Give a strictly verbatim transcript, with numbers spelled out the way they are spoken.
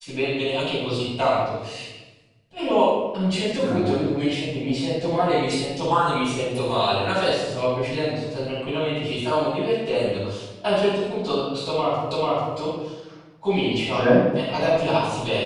si vede neanche così tanto. Però a un certo punto tu cominci a dire mi sento male, mi sento male, mi sento male. La festa stava procedendo tutta tranquillamente, ci stavamo divertendo. A un certo punto sto matto, sto matto comincia Sì? eh, ad avviarsi